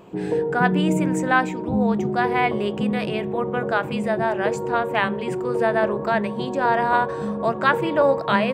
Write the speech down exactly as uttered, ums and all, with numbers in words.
का भी सिलसिला शुरू हो चुका है, लेकिन एयरपोर्ट पर काफ़ी ज़्यादा रश था, फैमिलीज़ को ज़्यादा रोका नहीं जा रहा और काफ़ी लोग आए